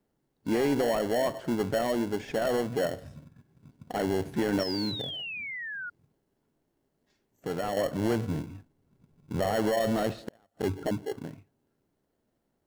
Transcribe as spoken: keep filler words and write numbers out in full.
Yea, though I walk through the valley of the shadow of death, I will fear no evil. For thou art with me. Thy rod and thy staff, they comfort me.